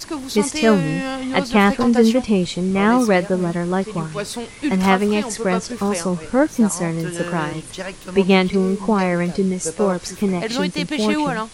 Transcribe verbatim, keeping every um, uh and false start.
Miss Tilney, at Catherine's invitation, now read the letter likewise, and having expressed also her concern and surprise, began to inquire into Miss Thorpe's connections and fortune.